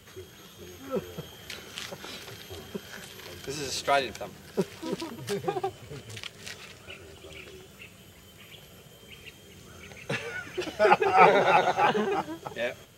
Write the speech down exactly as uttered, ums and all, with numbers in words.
This is Australian thumb. Yeah.